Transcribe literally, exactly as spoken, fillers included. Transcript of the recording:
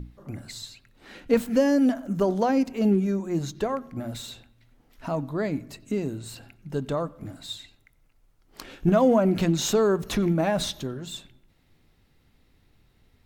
darkness. If then the light in you is darkness, how great is the darkness? No one can serve two masters.